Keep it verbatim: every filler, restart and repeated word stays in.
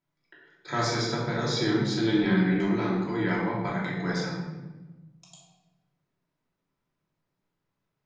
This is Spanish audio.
Tras esta operación se le añade vino blanco y agua para que cueza.